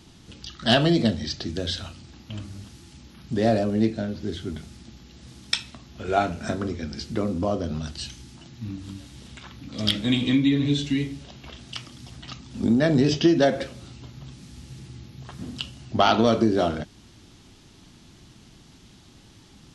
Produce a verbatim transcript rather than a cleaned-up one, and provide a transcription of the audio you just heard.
American history, that's all. Mm-hmm. They are Americans, they should learn American history, don't bother much. Mm-hmm. Uh, any Indian history? Indian history, that Bhagavad is all right.